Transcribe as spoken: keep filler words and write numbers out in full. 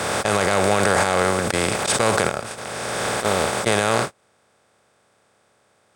and like I wonder how it would be spoken of, uh, you know?